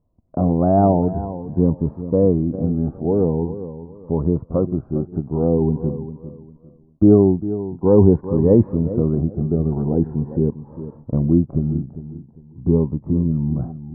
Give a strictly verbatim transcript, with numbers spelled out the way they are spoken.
allowed them to stay in this world for his purposes to grow and to build, grow his creation so that he can build a relationship and we can build the kingdom